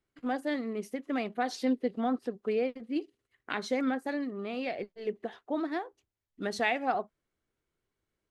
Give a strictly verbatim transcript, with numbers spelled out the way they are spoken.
مثلا ان الست ما ينفعش تمسك منصب قيادي، عشان مثلا ان هي اللي بتحكمها مشاعرها